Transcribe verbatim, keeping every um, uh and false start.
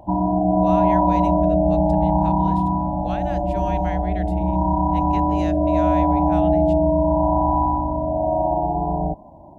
While you're waiting for the book to be published, why not join my reader team and get the F B I reality check?